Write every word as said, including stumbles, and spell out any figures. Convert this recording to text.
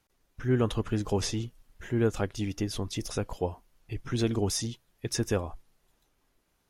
Plus l'entreprise grossit, plus l'attractivité de son titre s'accroît, et plus elle grossit, et cetera.